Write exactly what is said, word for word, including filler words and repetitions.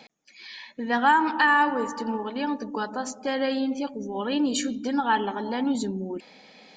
Dɣa aɛawed n tmuɣli deg waṭas n tarayin tiqburin icudden ɣer lɣella n uzemmur.